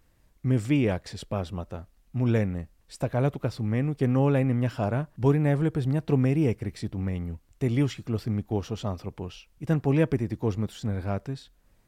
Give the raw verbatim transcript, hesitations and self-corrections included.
Με βία ξεσπάσματα. Μου λένε, στα καλά του καθουμένου και ενώ όλα είναι μια χαρά, μπορεί να έβλεπες μια τρομερή έκρηξη του μένιου. Τελείως κυκλοθυμικός ως άνθρωπος. Ήταν πολύ απαιτητικός με τους συνεργάτες